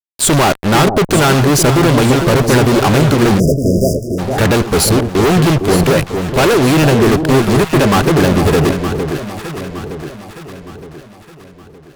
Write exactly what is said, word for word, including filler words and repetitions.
சுமார் நாற்பத்தி நான்கு சதுர மைல் பரப்பளவில் அமைந்துள்ள கடல் பசு, ஓங்கில் போன்ற பல உயிரினங்களுக்கு இருப்பிடமாக விளங்குகிறது.